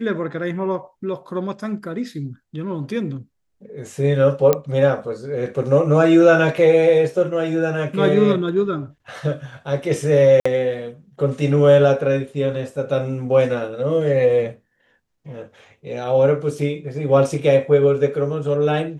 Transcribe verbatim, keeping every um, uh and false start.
porque ahora mismo los, los cromos están carísimos. Yo no lo entiendo. Sí, no, por, mira, pues, eh, pues no, no ayudan a que, estos no ayudan a que, no ayudan, no ayudan. a que se continúe la tradición esta tan buena, ¿no? Eh, eh, ahora pues sí, es igual sí que hay juegos de cromos online,